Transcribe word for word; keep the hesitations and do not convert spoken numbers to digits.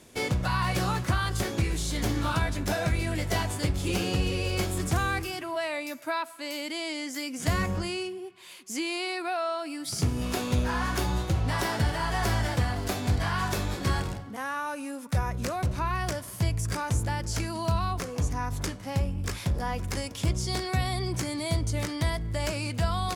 By your contribution, margin per unit, that's the key. It's the target where your profit is exactly zero, you see. Now you've got your pile of fixed costs that you always have to pay, like the kitchen rent and internet, they don't